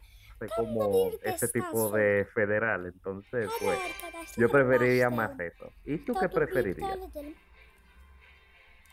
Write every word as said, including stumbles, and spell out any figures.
como ese tipo de federal, entonces pues yo preferiría más eso. ¿Y tú qué preferirías?